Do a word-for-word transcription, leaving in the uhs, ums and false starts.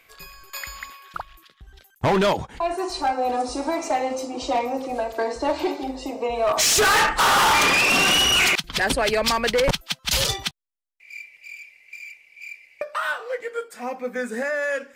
Oh no! Guys, it's Charlie and I'm super excited to be sharing with you my first ever YouTube video. Shut up! That's why your mama did? Ah, look at the top of his head!